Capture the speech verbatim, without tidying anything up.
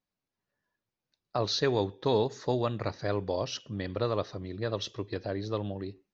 El seu autor fou en Rafael Bosch, membre de la família dels propietaris del molí.